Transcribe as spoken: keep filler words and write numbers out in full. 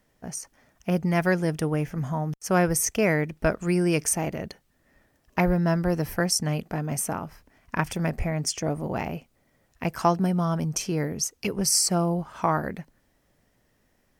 I had never lived away from home, so I was scared, but really excited. I remember the first night by myself after my parents drove away. I called my mom in tears. It was so hard.